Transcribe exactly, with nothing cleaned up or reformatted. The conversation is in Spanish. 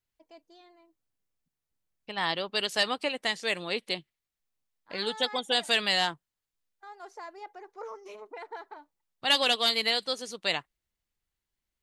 ¿Qué tiene? Claro, pero sabemos que él está enfermo, ¿viste? Él lucha con Ay, su pero enfermedad. no, no sabía, pero por un día. Bueno, pero con el dinero todo se supera.